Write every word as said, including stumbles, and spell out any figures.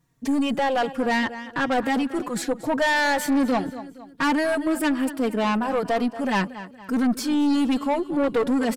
धोनि दालालफोरा आबादारिफोरखौ सोबख'गासिनो दं आरो मोजां हास्थायग्रा भारतारिफोरा गोरोन्थि बेखौ मदद होगासिनो